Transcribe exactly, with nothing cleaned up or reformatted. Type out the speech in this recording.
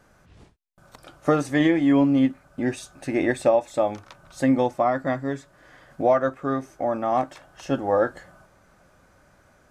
For this video, you will need your, to get yourself some single firecrackers. Waterproof or not, should work.